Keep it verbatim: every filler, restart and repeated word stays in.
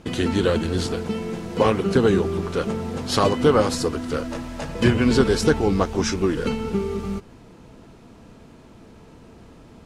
Kendi iradenizle, varlıkta ve yoklukta, sağlıkta ve hastalıkta birbirinize destek olmak koşuluyla.